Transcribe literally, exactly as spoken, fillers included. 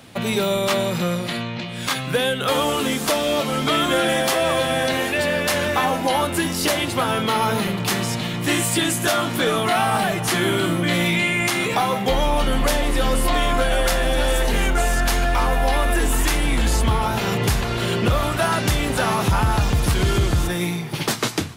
I'll be yours, then only for a minute. I want to change my mind, cause this just don't feel right to me. I wanna raise your spirits, I want to see you smile. No, that means I'll have to leave.